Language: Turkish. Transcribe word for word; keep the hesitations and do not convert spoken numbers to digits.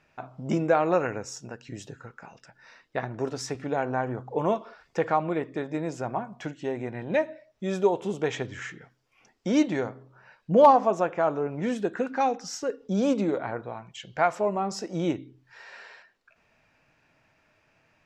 dindarlar arasındaki yüzde kırk altı. Yani burada sekülerler yok. Onu tekamül ettirdiğiniz zaman Türkiye geneline yüzde otuz beşe düşüyor. İyi diyor. Muhafazakarların yüzde kırk altısı iyi diyor Erdoğan için. Performansı iyi.